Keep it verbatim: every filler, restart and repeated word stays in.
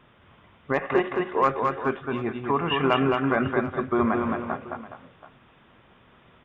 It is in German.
Westlich des Ortes wird die historische Landesgrenze zu Böhmen.